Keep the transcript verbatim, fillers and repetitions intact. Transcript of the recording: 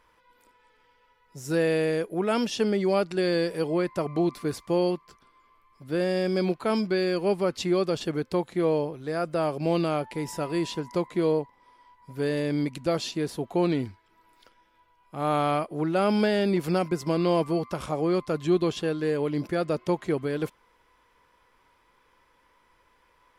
זה אולם שמיועד לאירועי תרבות וספורט, וממוקם ברובע צ'יודה שבטוקיו, ליד הארמון הקיסרי של טוקיו ומקדש יסוקוני. האולם נבנה בזמנו עבור תחרויות הג'ודו של אולימפיאדה טוקיו ב-אלף